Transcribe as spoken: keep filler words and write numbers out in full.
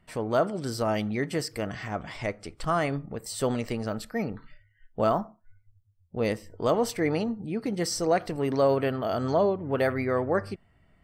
For level design, you're just going to have a hectic time with so many things on screen. Well, with level streaming, you can just selectively load and unload whatever you're working